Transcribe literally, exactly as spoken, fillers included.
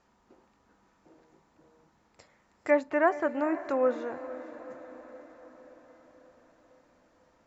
каждый раз одно и тоже